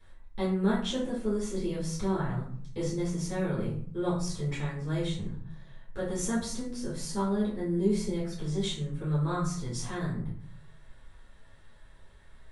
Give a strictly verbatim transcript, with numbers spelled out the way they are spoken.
And much of the felicity of style is necessarily lost in translation, but the substance of solid and lucid exposition from a master's hand.